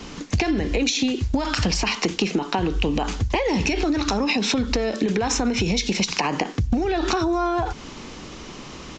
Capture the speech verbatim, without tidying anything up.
كمل امشي وقف لصحتك كيف ما قالوا الطباء. انا هكاك ونلقى روحي وصلت لبلاصه ما فيهاش كيفاش تتعدى، مول القهوه